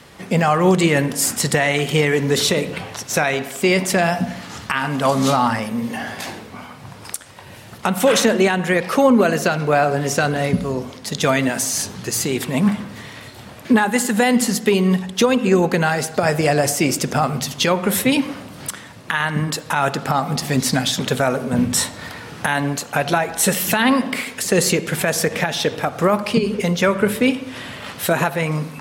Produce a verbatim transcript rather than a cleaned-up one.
In our audience today here in the Sheikh Zayed Theatre and online. Unfortunately, Andrea Cornwell is unwell and is unable to join us this evening. Now, this event has been jointly organised by the L S E's Department of Geography and our Department of International Development. And I'd like to thank Associate Professor Kasia Paprocki in Geography for having